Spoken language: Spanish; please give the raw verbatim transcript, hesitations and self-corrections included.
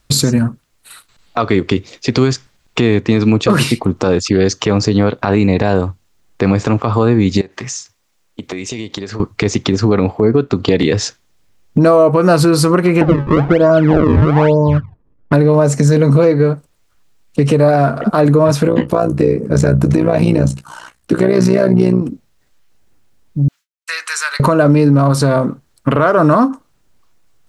En serio. Ah, ok, ok. Si tú ves que tienes muchas Uy, dificultades, si ves que un señor adinerado te muestra un fajo de billetes y te dice que quieres ju- que si quieres jugar un juego, ¿tú qué harías? no, pues no asusto porque que era algo, algo, algo más que solo un juego, que que era algo más preocupante. O sea, tú te imaginas, tú querías si alguien te, te sale con la misma, o sea, raro, ¿no?